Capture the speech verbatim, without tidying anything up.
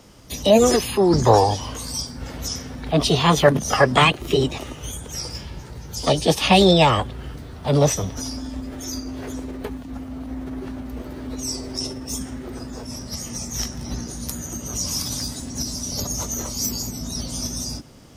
in the food bowl, and she has her, her back feet like just hanging out. And listen.